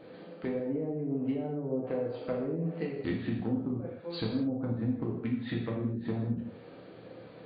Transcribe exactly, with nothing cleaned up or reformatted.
per avviare un dialogo trasparente. Esse encontros serão uma ocasião propícia para iniciar